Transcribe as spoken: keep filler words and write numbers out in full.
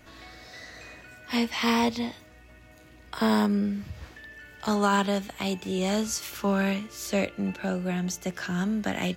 I've had um, a lot of ideas for certain programs to come, but I